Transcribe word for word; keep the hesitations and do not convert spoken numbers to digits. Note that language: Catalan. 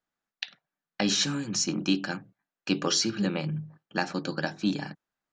Això ens indica que possiblement la fotografia